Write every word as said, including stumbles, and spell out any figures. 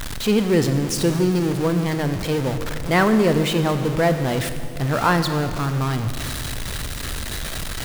She had risen and stood leaning with one hand on the table. Now in the other she held the bread knife, and her eyes were upon mine.